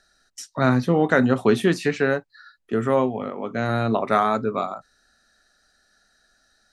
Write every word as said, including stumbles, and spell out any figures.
啊，就我感觉回去其实，比如说我我跟老扎对吧？